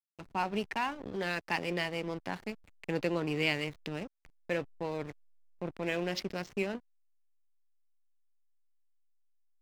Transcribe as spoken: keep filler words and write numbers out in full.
fábrica, una cadena de montaje, que no tengo ni idea de esto, ¿eh? Pero por, por poner una situación,